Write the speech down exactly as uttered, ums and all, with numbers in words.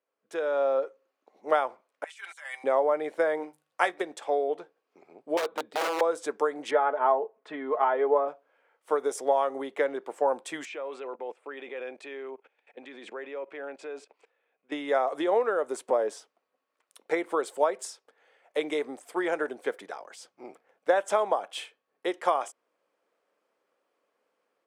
to, well, I shouldn't say I know anything. I've been told mm-hmm. what the deal was to bring John out to Iowa for this long weekend to perform two shows that were both free to get into and do these radio appearances. The uh, the owner of this place paid for his flights and gave him three hundred fifty dollars. Mm. That's how much it cost